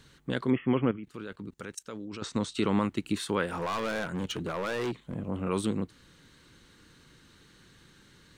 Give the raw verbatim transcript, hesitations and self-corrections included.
My ako my si môžeme vytvoriť akoby predstavu úžasnosti romantiky v svojej hlave a niečo ďalej, môžeme rozvinúť